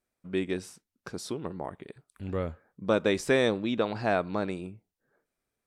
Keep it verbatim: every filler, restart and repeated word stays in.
biggest consumer market. Bruh. But they saying we don't have money